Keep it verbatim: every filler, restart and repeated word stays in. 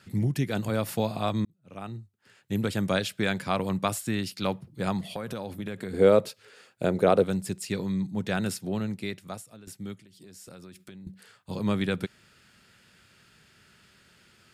mutig an euer Vorhaben ran. Nehmt euch ein Beispiel an Caro und Basti. Ich glaube, wir haben heute auch wieder gehört, ähm, gerade wenn es jetzt hier um modernes Wohnen geht, was alles möglich ist. Also ich bin auch immer wieder be-